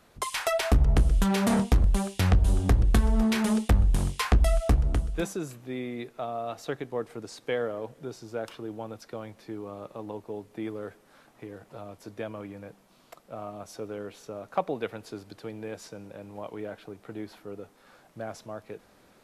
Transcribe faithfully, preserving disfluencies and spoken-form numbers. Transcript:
This is the uh, circuit board for the Sparrow. This is actually one that's going to uh, a local dealer here. Uh, it's a demo unit. Uh, so there's a couple of differences between this and, and what we actually produce for the mass market.